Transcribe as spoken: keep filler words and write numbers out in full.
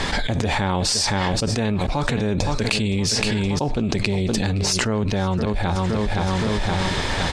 at the house, house, but then pocketed the keys, keys, opened the gate, and strode down the path.